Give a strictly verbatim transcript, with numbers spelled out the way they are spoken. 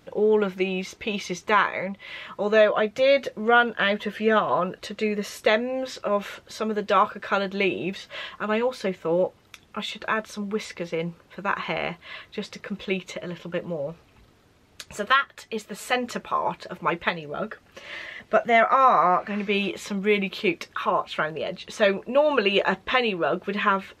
all of these pieces down, although I did run out of yarn to do the stems of some of the darker coloured leaves, and I also thought I should add some whiskers in for that hair just to complete it a little bit more. So that is the centre part of my penny rug, but there are going to be some really cute hearts around the edge. So normally a penny rug would have